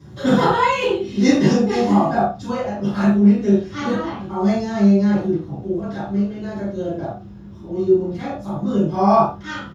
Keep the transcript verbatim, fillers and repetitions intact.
นิดนึงกูขอแบบช่วยแอดวานซ์กูนิดนึงเอาง่ายง่ายง่ายคือของกูก็จะไม่ไม่น่าจะเกินแบบกูยืมมึงแค่สองหมื่นพอ